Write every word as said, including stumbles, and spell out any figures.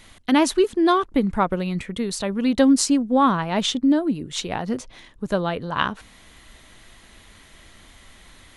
And as we've not been properly introduced, I really don't see why I should know you, she added, with a light laugh.